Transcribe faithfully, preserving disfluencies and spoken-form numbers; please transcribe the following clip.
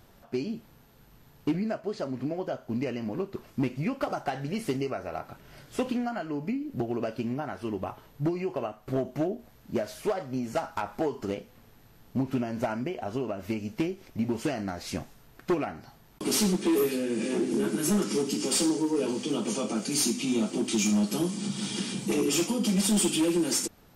pays et puis na poche mutu moko ta kundi ale moloto mais yoka ba kabili sende bazalaka soki ngana lobby bokoloba ki ngana zoloba boyoka ba propos ya soi-disant apôtre mutu na nzambe azoloba vérité liboso ya nation tolanda. S'il vous plaît, dans une préoccupation, on va retourner à Papa Patrice et puis à Apôtre Jonathan. Et je crois qu'ils sont sur